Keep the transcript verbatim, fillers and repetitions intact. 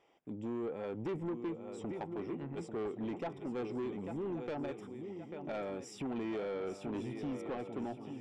de euh, développer son propre jeu, parce que les cartes qu'on va jouer vont nous permettre, euh, si on les, euh, si on les utilise correctement,